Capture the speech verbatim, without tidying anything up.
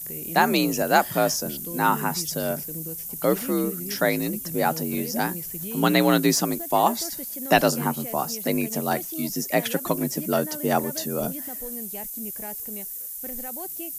That means that that person now has to go through training to be able to use that. And when they want to do something fast, that doesn't happen fast. They need to like use this extra cognitive load to be able to uh,